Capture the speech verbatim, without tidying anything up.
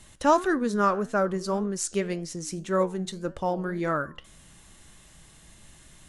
Telfer was not without his own misgivings as he drove into the Palmer yard.